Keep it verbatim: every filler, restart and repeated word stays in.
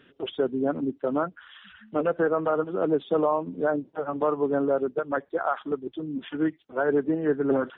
ko'rsatadigan umiddaman. Mana Payg'ambarimiz alayhissalom yangi payg'ambar bo'lganlarida Makka ahli butun mushrik, g'ayridin edilar.